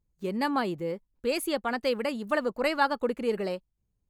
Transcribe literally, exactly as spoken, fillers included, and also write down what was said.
என்னம்மா இது, பேசிய பணத்தை விட இவ்வளவு குறைவாக கொடுக்கிறீர்களே